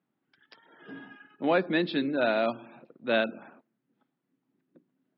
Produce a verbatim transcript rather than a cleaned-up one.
My wife mentioned uh, that